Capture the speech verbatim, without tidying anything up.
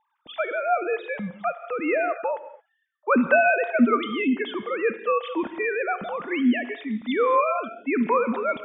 Cuenta Alejandro Guillén que su proyecto surge de la morrilla que sintió al tiempo de mudarse